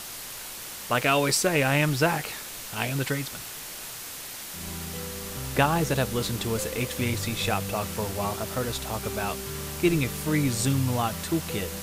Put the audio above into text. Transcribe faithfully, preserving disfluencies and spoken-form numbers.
Like I always say, I am Zach. I am the tradesman. Guys that have listened to us at H V A C Shop Talk for a while have heard us talk about getting a free Zoom Lock toolkit